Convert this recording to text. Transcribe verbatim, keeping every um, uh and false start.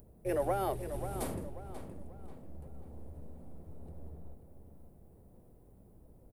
In around, in around, in around.